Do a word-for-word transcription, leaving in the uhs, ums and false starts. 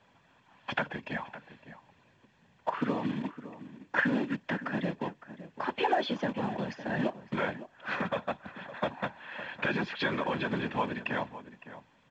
부탁드릴게요. 부탁드릴게요. 그럼, 그럼 그 부탁하려고 커피 마시자고 한 거였어요? 네. 대신 숙제는 언제든지 도와드릴게요. 도와드릴게요.